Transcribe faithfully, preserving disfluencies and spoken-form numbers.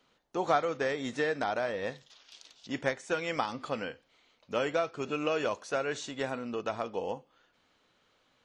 또 가로되 이제 나라에 이 백성이 많거늘 너희가 그들로 역사를 시게 하는도다 하고